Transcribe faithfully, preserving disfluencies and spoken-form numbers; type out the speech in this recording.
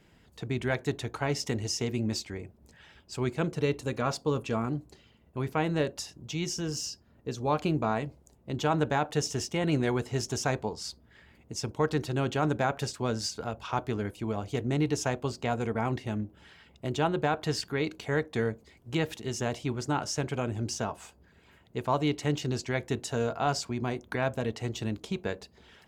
to be directed to Christ and his saving mystery. So we come today to the Gospel of John, and we find that Jesus is walking by, and John the Baptist is standing there with his disciples. It's important to know John the Baptist was uh, popular, if you will. He had many disciples gathered around him. And John the Baptist's great character gift is that he was not centered on himself. If all the attention is directed to us, we might grab that attention and keep it.